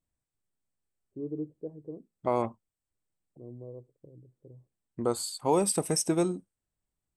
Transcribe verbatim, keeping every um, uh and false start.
في وادي الساحل كمان. اه. أنا أول مرة أعرف الحوار ده بصراحة. بس هو يا اسطى فيستيفال